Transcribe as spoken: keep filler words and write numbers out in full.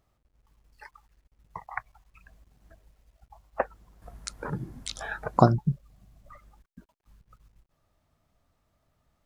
Kon